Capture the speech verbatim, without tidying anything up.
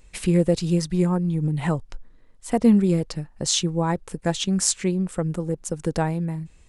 "Fear that he is beyond human help," said Henrietta as she wiped the gushing stream from the lips of the dying man.